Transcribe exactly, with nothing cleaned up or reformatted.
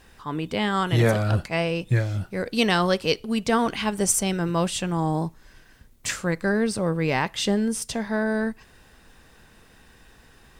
calm me down. And yeah. it's like, okay, yeah. you're, you know, like it, we don't have the same emotional triggers or reactions to her.